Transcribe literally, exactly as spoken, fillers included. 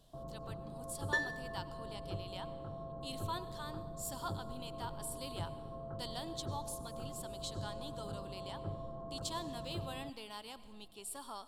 चित्रपट महोत्सवामध्ये दाखवल्या गेलेल्या इरफान खान सह अभिनेता असलेल्या द लंच बॉक्समधील समीक्षकांनी गौरवलेल्या तिच्या नवे वळण देणाऱ्या भूमिकेसह